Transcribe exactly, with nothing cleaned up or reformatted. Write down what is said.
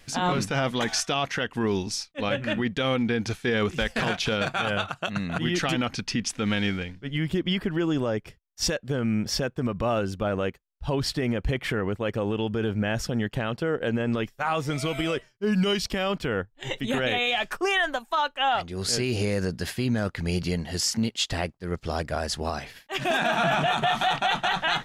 supposed um, to have like Star Trek rules, like we don't interfere with their culture. Yeah. Mm. We you, try not to teach them anything. But you could, you could really like set them set them a buzz by like posting a picture with like a little bit of mess on your counter, and then like thousands will be like, "Hey, nice counter." It'd be yeah, great. Yeah, yeah, cleaning the fuck up. And you'll see here that the female comedian has snitch tagged the reply guy's wife.